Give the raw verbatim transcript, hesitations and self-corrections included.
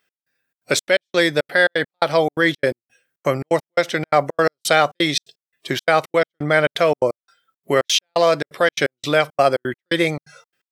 especially the Prairie Pothole region from northwestern Alberta southeast to southwestern Manitoba, where shallow depressions left by the retreating